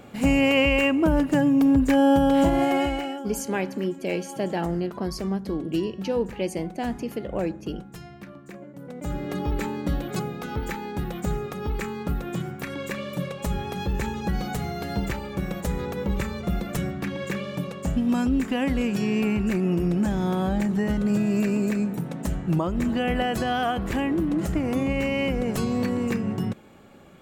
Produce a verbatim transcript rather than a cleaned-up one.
L-smart meters ta' dawn il-konsumaturi ġew ppreżentati fil-qorti. ಮಂಗಳೇ ನಿನ್ನಾದನಿ ಮಂಗಳದ ಘಂಟೆ